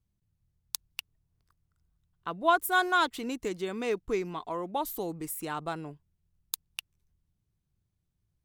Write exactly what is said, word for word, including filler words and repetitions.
Aboɔten no atwe ne tɛgyirama epue ma ɔrebɔ sɔw besiaba no.